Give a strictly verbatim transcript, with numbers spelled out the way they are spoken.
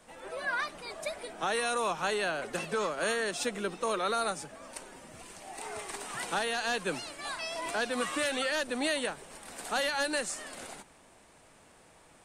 هيا روح هيا دحدوع. ايه شقلب طول على راسك. هيا ادم ادم الثاني ادم يا هيا انس.